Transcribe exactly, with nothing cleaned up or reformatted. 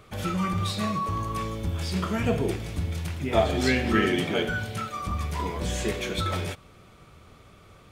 ninety percent. That's incredible. Yeah, that is really, really good. Got citrus kind of.